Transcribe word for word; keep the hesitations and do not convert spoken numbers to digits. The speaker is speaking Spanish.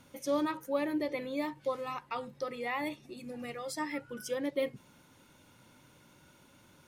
Personas fueron detenidas por las autoridades y numerosas expulsiones de